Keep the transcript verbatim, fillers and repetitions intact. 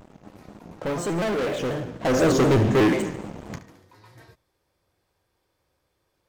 Consideration has also been proved.